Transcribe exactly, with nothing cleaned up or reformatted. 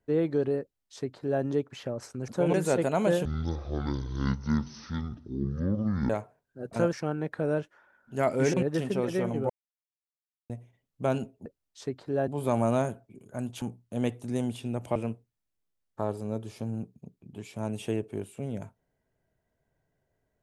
D'ye göre şekillenecek bir şey aslında. Onu zaten ama şu... Hani hedefin olur ya. Ya, ya tabii hani... şu an ne kadar ya öyle için çalışıyorum. Ben şekiller bu zamana hani emekliliğim içinde parım tarzında düşün, düşün hani şey yapıyorsun ya.